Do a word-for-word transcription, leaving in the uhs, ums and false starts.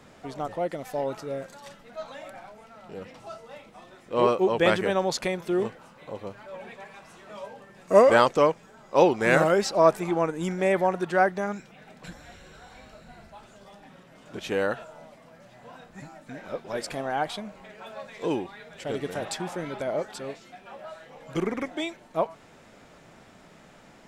But he's not quite going to fall into that. Yeah. Uh, ooh, ooh, oh, Benjamin almost came through. Oh, okay. Oh. Down throw. Oh, nair. Nice. Oh, I think he wanted. He may have wanted the drag down. The chair. Oh, lights, camera, action. Ooh. Try to get man. that two frame with that up tilt. Oh.